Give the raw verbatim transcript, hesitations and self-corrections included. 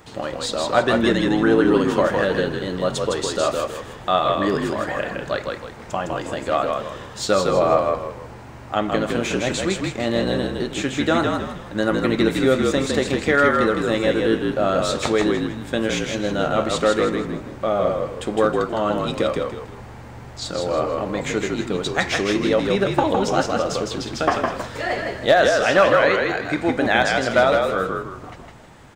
point. So I've been getting really, really far ahead in Let's Play stuff. Uh, really far ahead. Like, like finally, thank God. So uh, I'm going to finish it next week, and then it should be done. And then I'm going to get a few other things taken care of, get everything edited, uh, situated, finished, and then uh, I'll be starting uh, to work on Eco. So uh, I'll make sure that Eco is actually the L P that follows Last of Us, which is exciting. Yes, I know, right? People have been asking about it for